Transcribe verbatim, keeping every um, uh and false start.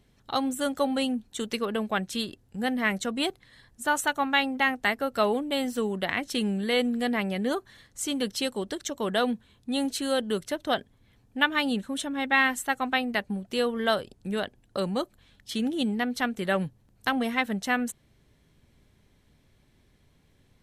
Ông Dương Công Minh, Chủ tịch Hội đồng Quản trị Ngân hàng cho biết, do Sacombank đang tái cơ cấu nên dù đã trình lên Ngân hàng Nhà nước xin được chia cổ tức cho cổ đông nhưng chưa được chấp thuận. Năm hai nghìn không trăm hai mươi ba, Sacombank đặt mục tiêu lợi nhuận ở mức chín nghìn năm trăm tỷ đồng, tăng mười hai phần trăm